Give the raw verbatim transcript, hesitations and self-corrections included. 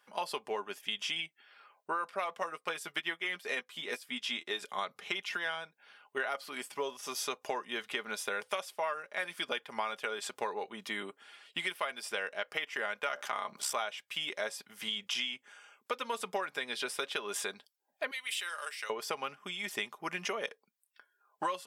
Also Board with V G. We're a proud part of Play Some Video Games, and P S V G is on Patreon. We're absolutely thrilled with the support you have given us there thus far, and if you'd like to monetarily support what we do, you can find us there at patreon.com slash PSVG. But the most important thing is just that you listen, and maybe share our show with someone who you think would enjoy it. We're also